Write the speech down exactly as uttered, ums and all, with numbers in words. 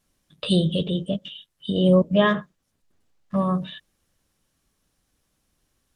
ठीक है ठीक है, ये हो गया। हाँ।